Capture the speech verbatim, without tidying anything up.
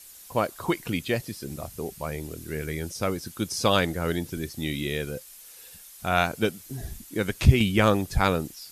quite quickly jettisoned, I thought, by England, really. And so it's a good sign going into this new year that uh, that you know, the key young talents